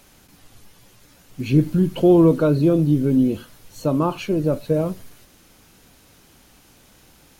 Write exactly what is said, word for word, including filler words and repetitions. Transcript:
J'ai plus trop l'occasion d'y venir. Ça marche les affaires ?